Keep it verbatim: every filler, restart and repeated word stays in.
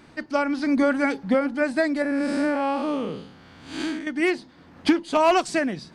Kayıplarımızın görmezden geleni biz Türk sağlık seniz.